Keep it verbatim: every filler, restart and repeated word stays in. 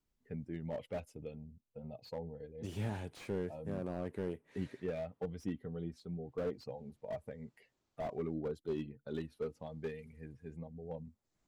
can do much better than than that song, really. Yeah, true. Um, yeah, no, I agree. He, yeah, obviously he can release some more great songs, but I think that will always be, at least for the time being, his his number one.